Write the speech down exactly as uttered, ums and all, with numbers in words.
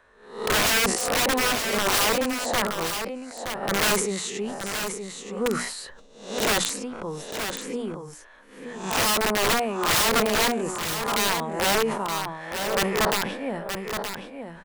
Widening circles, amazing streets, roofs, church steeples, church fields, falling away, falling endlessly, far, very far, when it got here, when it got here.